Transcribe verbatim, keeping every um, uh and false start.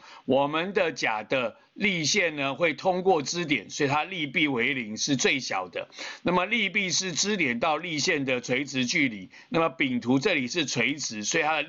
我们的甲的力线呢会通过支点，所以它力臂为零是最小的。那么力臂是支点到力线的垂直距离，那么丙图这里是垂直，所以它的